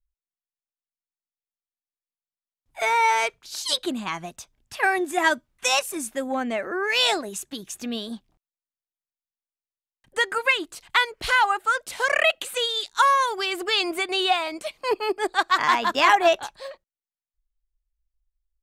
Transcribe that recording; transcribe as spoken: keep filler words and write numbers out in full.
Uh, she can have it. Turns out this is the one that really speaks to me. The great and powerful Trixie always wins in the end. I doubt it.